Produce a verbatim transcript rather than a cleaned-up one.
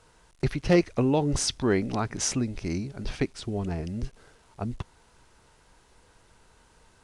If you take a long spring like a slinky and fix one end and